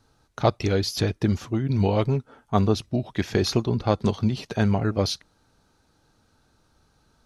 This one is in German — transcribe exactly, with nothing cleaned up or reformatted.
Katja ist seit dem frühen Morgen an das Buch gefesselt und hat noch nicht einmal was